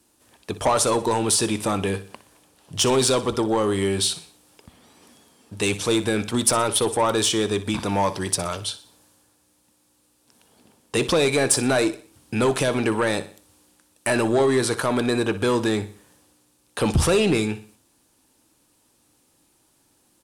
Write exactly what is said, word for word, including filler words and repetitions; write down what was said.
departs the Oklahoma City Thunder, joins up with the Warriors. They played them three times so far this year. They beat them all three times. They play again tonight. No Kevin Durant. And the Warriors are coming into the building complaining